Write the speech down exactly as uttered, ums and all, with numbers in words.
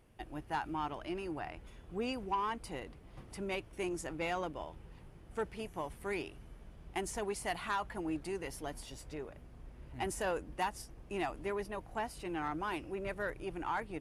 with that model anyway. We wanted to make things available for people free. And so we said, how can we do this? Let's just do it. Mm. And so that's, you know, there was no question in our mind. We never even argued